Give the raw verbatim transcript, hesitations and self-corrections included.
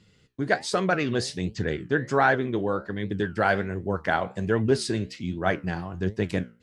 we've got somebody listening today. They're driving to work, or maybe they're driving to work out, and they're listening to you right now. And they're thinking,